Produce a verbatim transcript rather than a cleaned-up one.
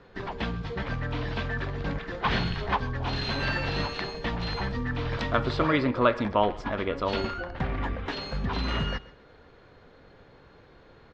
And for some reason collecting bolts never gets old.